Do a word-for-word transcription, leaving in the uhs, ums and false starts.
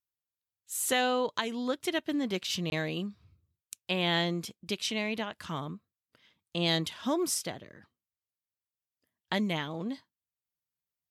So I looked it up in the dictionary and dictionary dot com, and homesteader, a noun,